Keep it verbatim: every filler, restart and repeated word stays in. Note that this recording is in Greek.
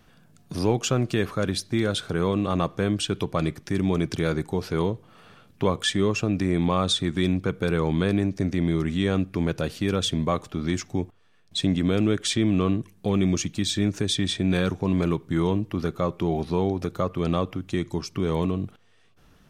Δόξαν και ευχαριστίας χρεών αναπέμψε το πανικτήρμον τριαδικό Θεό, το αξιώσαντι ημάς ειδήν πεπεραιωμένην την δημιουργίαν του μεταχείρα συμπάκτου δίσκου, συγκειμένου εξύμνων, όν η μουσική σύνθεση είναι έργων μελοποιών του δεκάτου ογδόου, δεκάτου ενάτου και εικοστού αιώνων,